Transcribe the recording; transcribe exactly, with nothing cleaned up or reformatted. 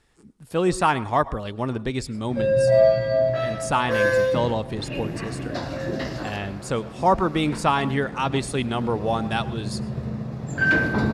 Philly signing Harper, like one of the biggest moments and signings in Philadelphia sports history. And so Harper being signed here, obviously number one, that was